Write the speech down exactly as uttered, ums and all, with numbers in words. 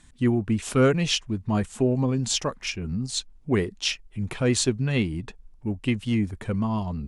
you will be furnished with my formal instructions, which, in case of need, will give you the command.